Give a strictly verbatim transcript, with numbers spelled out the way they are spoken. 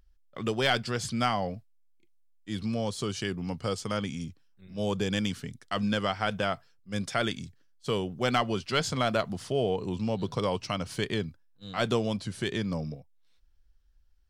the way I dress now is more associated with my personality mm. more than anything. I've never had that mentality. So when I was dressing like that before, it was more because I was trying to fit in. Mm. I don't want to fit in no more.